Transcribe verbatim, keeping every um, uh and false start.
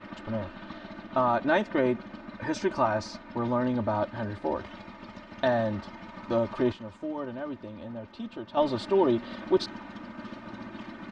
Uh, ninth grade history class, we're learning about Henry Ford and the creation of Ford and everything, and our teacher tells a story which